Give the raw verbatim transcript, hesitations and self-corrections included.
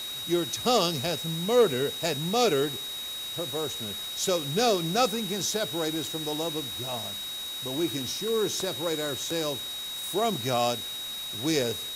Your tongue hath murder, had muttered perverseness. So no, nothing can separate us from the love of God. But we can sure separate ourselves from God with